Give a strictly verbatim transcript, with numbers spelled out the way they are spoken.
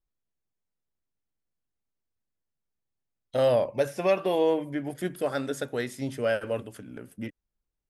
اه بس برضه بيبقوا في بتوع هندسه كويسين شويه برضه في ال... في